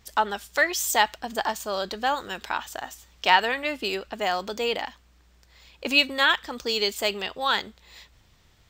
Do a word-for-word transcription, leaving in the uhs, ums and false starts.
On the first step of the S L O development process, gather and review available data. If you've not completed segment one,